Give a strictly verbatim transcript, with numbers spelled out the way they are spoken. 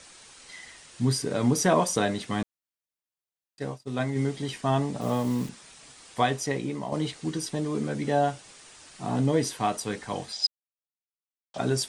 Muss, äh, muss ja auch sein. Ich meine, ja auch so lang wie möglich fahren, ähm, weil es ja eben auch nicht gut ist, wenn du immer wieder äh, neues Fahrzeug kaufst. Alles